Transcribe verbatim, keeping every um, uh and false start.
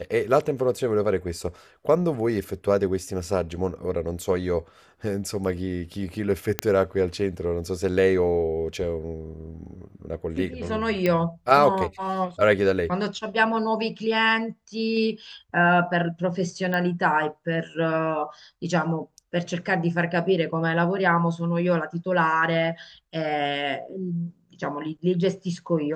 E l'altra informazione volevo fare è questo. Quando voi effettuate questi massaggi, mo- ora non so io, eh, insomma, chi, chi- chi lo effettuerà qui al centro, non so se lei o c'è un- una Sì, collega. sì, sono non- io. Ah, ok. Sono- Allora chiedo a lei. Quando ci abbiamo nuovi clienti eh, per professionalità e per, eh, diciamo, per cercare di far capire come lavoriamo, sono io la titolare e, diciamo, li li gestisco io.